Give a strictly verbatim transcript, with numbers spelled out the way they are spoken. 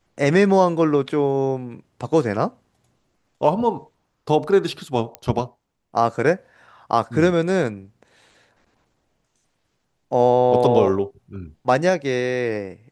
애매모호한 걸로 좀 바꿔도 되나? 어, 한번 더 업그레이드 시켜서 봐, 줘봐. 아, 그래? 아, 음, 그러면은, 어떤 어, 걸로? 음, 만약에